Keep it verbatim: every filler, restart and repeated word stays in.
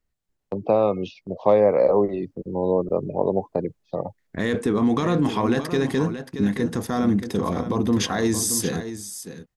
انت مش مخير قوي في الموضوع ده، الموضوع مختلف بصراحة. هي بتبقى مجرد محاولات كده كده، انك انت فعلا بتبقى برضو مش عايز